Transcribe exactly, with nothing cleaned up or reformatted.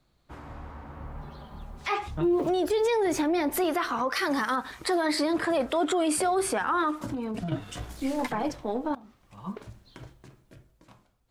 哎，你你去镜子前面自己再好好看看啊！这段时间可得多注意休息啊！哎呀，你我白头发了啊！